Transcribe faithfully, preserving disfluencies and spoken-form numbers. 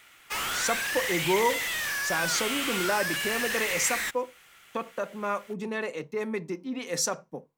sappo e goo sa sowi ɗum laabi temedere e sappo tottat ma ujunere e temedde ɗiɗi e sappo.